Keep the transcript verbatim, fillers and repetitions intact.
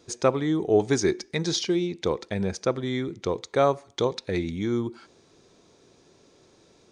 N S W or visit industry dot n s w dot gov dot a u.